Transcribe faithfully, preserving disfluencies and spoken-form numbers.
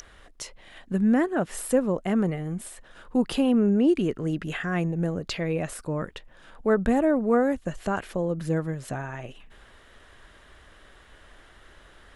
The men of civil eminence, who came immediately behind the military escort, were better worth a thoughtful observer's eye.